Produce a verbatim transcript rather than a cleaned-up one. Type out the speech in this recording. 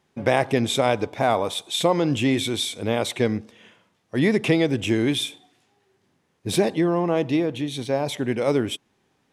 back inside the palace, summoned Jesus and asked him, "Are you the king of the Jews?" "Is that your own idea?" Jesus asked, "or did others